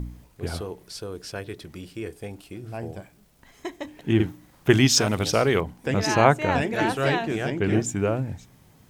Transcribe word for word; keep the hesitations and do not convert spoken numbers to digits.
We're yeah. so so excited to be here. Thank you. Like that. Y feliz aniversario. Thank you. Gracias, gracias. Thank you. Felicidades.